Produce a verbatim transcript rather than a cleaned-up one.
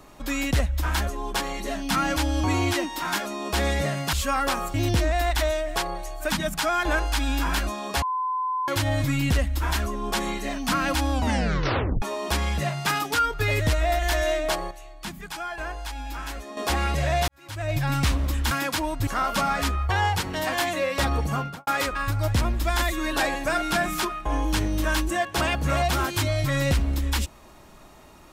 Be there. I will be there. I will be there. I will be there. Sure as he there. So just call on me. I will be there. I will be there. I will be there. I will be there. If you call on me, I will be there. Baby, I will be cover you. Every day I go pump by you. I go pump by you like pepper soup. Can't take my property.